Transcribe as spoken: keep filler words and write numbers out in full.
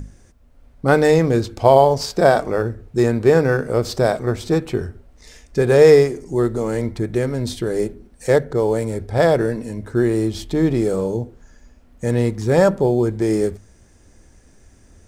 My name is Paul Statler, the inventor of Statler Stitcher. Today we're going to demonstrate echoing a pattern in Create Studio. An example would be if